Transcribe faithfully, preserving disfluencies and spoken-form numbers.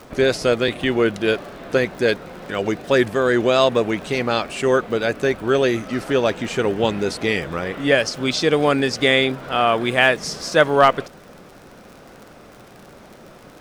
This, I think you would uh, think that, you know, we played very well, but we came out short. But I think really you feel like you should have won this game, right? Yes, we should have won this game. Uh, we had several opportunities.